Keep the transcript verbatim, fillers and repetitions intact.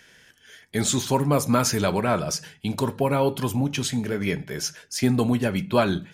En sus formas más elaboradas incorpora otros muchos ingredientes, siendo muy habitual